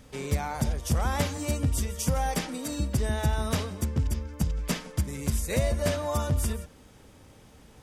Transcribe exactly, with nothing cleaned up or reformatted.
They are trying to track me down. They say they want to